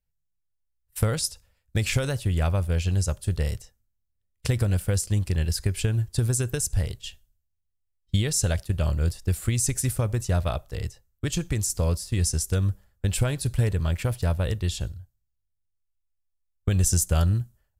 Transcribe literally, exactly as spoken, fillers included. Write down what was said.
First, make sure that your Java version is up to date. Click on the first link in the description to visit this page. Here, select to download the free sixty-four bit Java update, which should be installed to your system when trying to play the Minecraft Java edition. When this is done,